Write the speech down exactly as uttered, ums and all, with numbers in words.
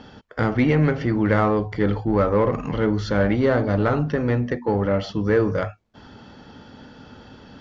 Habíame figurado que el jugador rehusaría galantemente cobrar su deuda.